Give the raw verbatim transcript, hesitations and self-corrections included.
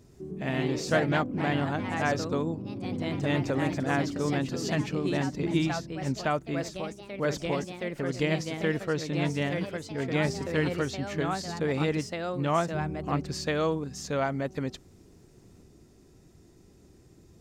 And you started Malcolm Emanuel High School, then to Lincoln High School, then to Central, then to East and Southeast, Westport. They were against the thirty-first in Indiana. They were against the thirty-first in troops. So they headed north onto Sale. So I met them at